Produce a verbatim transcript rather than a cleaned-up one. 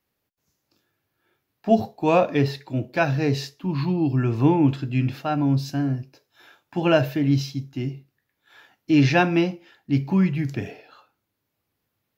Pourquoi est-ce qu'on caresse toujours le ventre d'une femme enceinte pour la féliciter et jamais les couilles du père?